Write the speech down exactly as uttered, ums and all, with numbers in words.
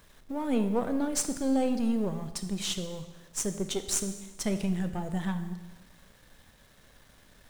"Why, what a nice little lady you are, to be sure," said the gypsy, taking her by the hand.